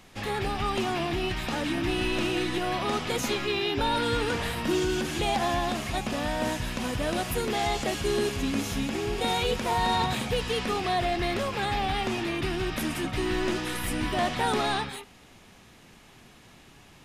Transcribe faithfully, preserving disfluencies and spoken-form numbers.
姿は